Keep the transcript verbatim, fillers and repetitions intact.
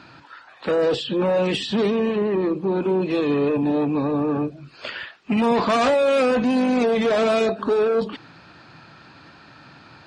तस्मै श्री गुरुजे नमः। महादीया को